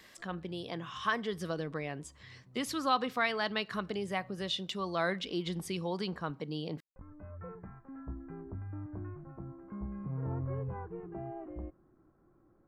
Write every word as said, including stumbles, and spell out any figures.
company and hundreds of other brands. This was all before I led my company's acquisition to a large agency holding company. And